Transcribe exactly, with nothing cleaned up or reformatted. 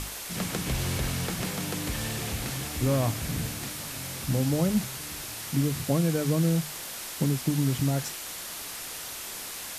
So. Moin Moin, liebe Freunde der Sonne und des guten Geschmacks.